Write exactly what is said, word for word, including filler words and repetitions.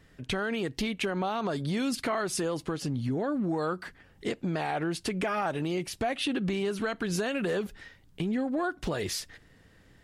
attorney, a teacher, a mom, a used car salesperson, your work, it matters to God, and He expects you to be His representative in your workplace.